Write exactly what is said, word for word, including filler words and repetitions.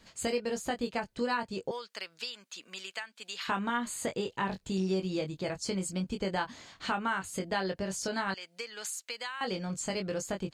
Sarebbero stati catturati oltre venti militanti di Hamas e artiglieria, dichiarazioni smentite da Hamas e dal personale dell'ospedale. Non sarebbero stati